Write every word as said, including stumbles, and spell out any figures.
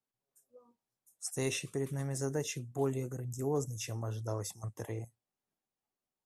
Стоящие перед нами задачи более грандиозны, чем ожидалось в Монтеррее.